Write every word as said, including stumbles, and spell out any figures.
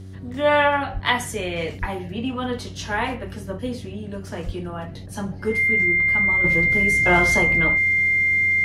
Girl, I said I really wanted to try because the place really looks like, you know what, some good food would come out of this place, but I was like, no.